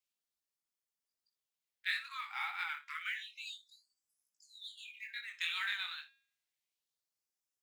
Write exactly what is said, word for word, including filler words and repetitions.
ఎందుకో ఆహ్, ఆహ్, తమిళ్‌ది తెలుగోడేనోనే.